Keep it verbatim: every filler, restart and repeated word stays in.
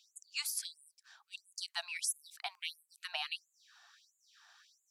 You sold. Will you give them yourself and not the Manning?